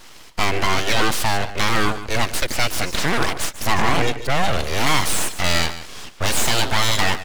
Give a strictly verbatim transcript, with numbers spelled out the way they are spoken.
And uh, you also now you have success in Europe. So there you go, yes. Uh, we celebrate our